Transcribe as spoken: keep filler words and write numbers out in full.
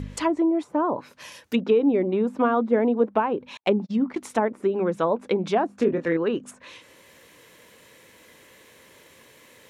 advertising yourself. Begin your new smile journey with Byte, and you could start seeing results in just two to three weeks.